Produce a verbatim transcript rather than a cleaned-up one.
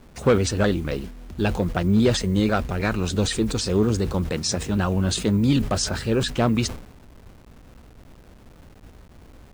Jueves será el email. La compañía se niega a pagar los doscientos euros de compensación a unos cien mil pasajeros que han visto